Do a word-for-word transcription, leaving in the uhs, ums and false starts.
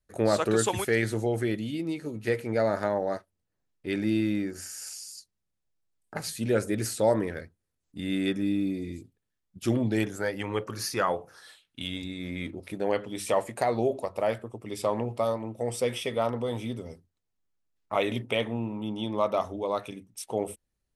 Com o Só que eu ator sou que muito. fez o Wolverine, e o Jack Gyllenhaal lá. Eles. As filhas deles somem, velho. E ele. De um deles, né? E um é policial. E o que não é policial fica louco atrás, porque o policial não tá, não consegue chegar no bandido, velho. Aí ele pega um menino lá da rua, lá que ele desconfia.